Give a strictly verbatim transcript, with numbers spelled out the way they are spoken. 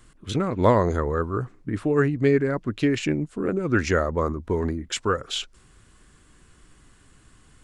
It was not long, however, before he made application for another job on the Pony Express.